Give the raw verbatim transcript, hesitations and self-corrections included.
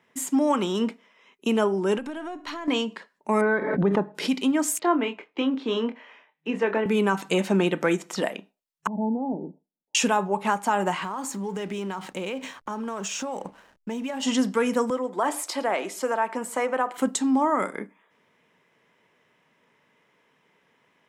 this morning in a little bit of a panic or with a pit in your stomach thinking, is there going to be enough air for me to breathe today? I don't know. Should I walk outside of the house? Will there be enough air? I'm not sure. Maybe I should just breathe a little less today so that I can save it up for tomorrow.